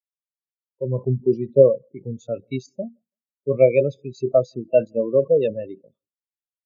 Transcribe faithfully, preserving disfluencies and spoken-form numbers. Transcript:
Com a compositor i concertista, corregué les principals ciutats d'Europa i Amèrica.